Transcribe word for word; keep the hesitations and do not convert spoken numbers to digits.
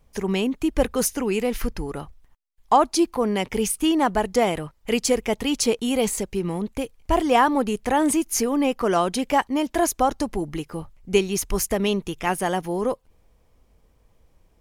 Strumenti per costruire il futuro. Oggi con Cristina Bargero, ricercatrice I R E S Piemonte, parliamo di transizione ecologica nel trasporto pubblico, degli spostamenti casa-lavoro